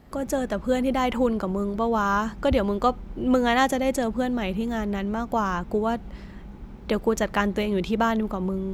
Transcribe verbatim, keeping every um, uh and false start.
ก็เจอแต่เพื่อนที่ได้ทุนกับมึงปะวะก็เดี๋ยวมึงก็มึงน่าจะได้เจอเพื่อนใหม่ที่งานนั้นมากกว่ากูว่าเดี๋ยวกูจัดการตัวเองอยู่ที่บ้านดีกว่ามึง